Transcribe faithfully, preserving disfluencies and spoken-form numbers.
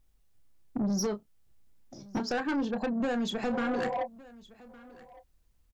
بالظبط. انا بصراحه مش بحب مش بحب اعمل اكل.